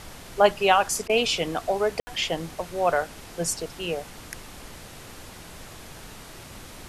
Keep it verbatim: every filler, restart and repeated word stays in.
like the oxidation or reduction of water listed here.